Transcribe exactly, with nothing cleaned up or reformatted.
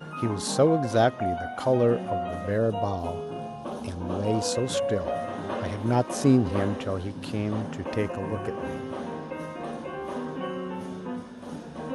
He was so exactly the color of the bare bough and lay so still. I had not seen him till he came to take a look at me.